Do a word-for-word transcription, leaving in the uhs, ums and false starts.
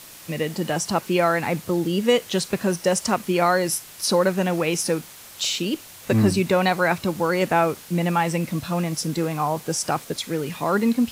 committed to desktop V R, and I believe it just because desktop V R is sort of in a way so cheap, because mm. you don't ever have to worry about minimizing components and doing all of the stuff that's really hard in computing.